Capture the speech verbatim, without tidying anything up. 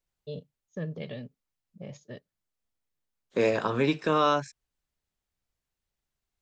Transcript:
に住んでるんです。えーアメリカ